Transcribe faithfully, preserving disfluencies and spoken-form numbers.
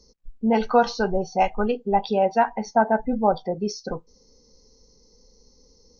Nel corso dei secoli la chiesa è stata più volte distrutta.